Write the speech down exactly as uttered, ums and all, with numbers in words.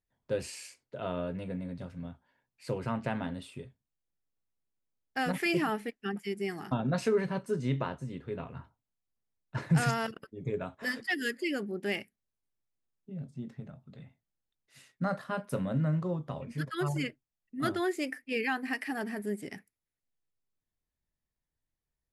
的是呃那个那个叫什么，手上沾满了血。呃，非那常非常接近了。啊，那是不是他自己把自己推倒了？呃，自己推倒，那这个这个不对，对呀，自己推倒不对。那他怎么能够导致他？东西什么啊？东西可以让他看到他自己？